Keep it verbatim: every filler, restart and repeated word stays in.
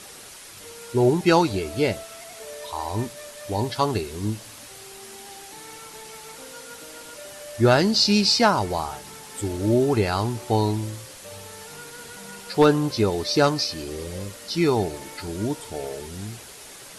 龙标野宴，唐·王昌龄。元夕下晚足凉风，春酒相携旧竹丛。